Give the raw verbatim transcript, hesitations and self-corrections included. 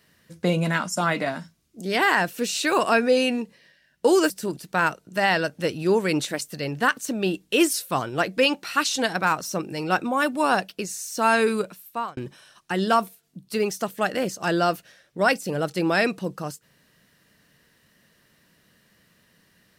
being an outsider. Yeah, for sure. I mean, all that's talked about there like, that you're interested in, that to me is fun. Like being passionate about something. Like my work is so fun. I love doing stuff like this. I love writing. I love doing my own podcast.